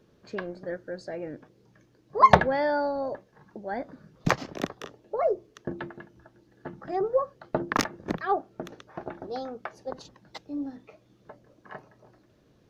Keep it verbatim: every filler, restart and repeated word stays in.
change there for a second. What? Well, what? Oi! Grandma? Ow! Dang, switch. And look.